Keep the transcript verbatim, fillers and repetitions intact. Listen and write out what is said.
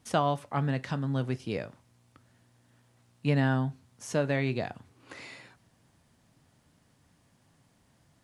myself or I'm going to come and live with you. You know? So there you go.